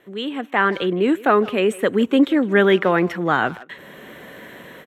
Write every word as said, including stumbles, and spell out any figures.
We have found a new phone case that we think you're really going to love.